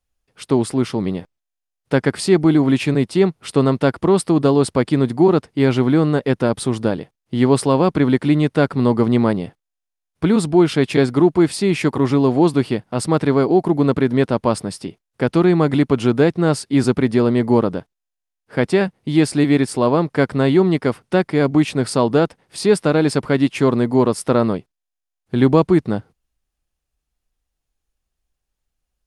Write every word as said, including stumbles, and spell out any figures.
что услышал меня. Так как все были увлечены тем, что нам так просто удалось покинуть город и оживленно это обсуждали, его слова привлекли не так много внимания. Плюс большая часть группы все еще кружила в воздухе, осматривая округу на предмет опасностей, которые могли поджидать нас и за пределами города. Хотя, если верить словам как наемников, так и обычных солдат, все старались обходить черный город стороной. Любопытно,